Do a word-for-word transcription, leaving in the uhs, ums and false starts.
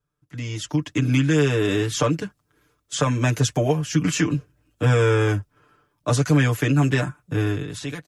blive skudt en lille øh, sonde, som man kan spore cykeltyven. Øh, og så kan man jo finde ham der, øh, sikkert